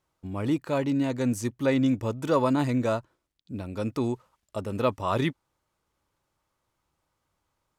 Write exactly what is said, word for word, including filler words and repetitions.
ಮಳಿ ಕಾಡಿನ್ಯಾಗನ್ zip lining ಭದ್ರವನಾ ಹೆಂಗ, ನಂಗಂತೂ ಅದಂದ್ರ ಭಾರೀ.